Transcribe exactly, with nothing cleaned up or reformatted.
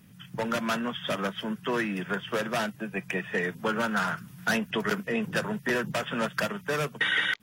ponga manos al asunto y resuelva antes de que se vuelvan a, a interrumpir el paso en las carreteras.